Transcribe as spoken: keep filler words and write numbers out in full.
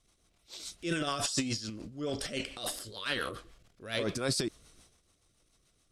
in an off season will take a flyer, right? All right, did I say